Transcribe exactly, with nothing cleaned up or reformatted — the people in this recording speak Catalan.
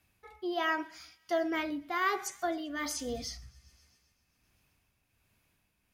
i amb tonalitats olivàcies.